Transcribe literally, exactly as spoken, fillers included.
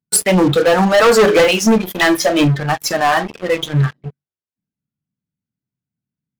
sostenuto da numerosi organismi di finanziamento nazionali e regionali.